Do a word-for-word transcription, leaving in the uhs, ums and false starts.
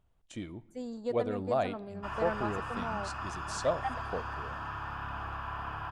Two, Sí, yo whether también pienso light lo mismo, pero no sé incorporeal cómo. things is itself corporeal.